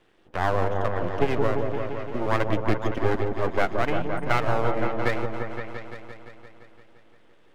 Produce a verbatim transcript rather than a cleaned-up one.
dollars from the city, but we want to be good stewards of that money, not all of these things.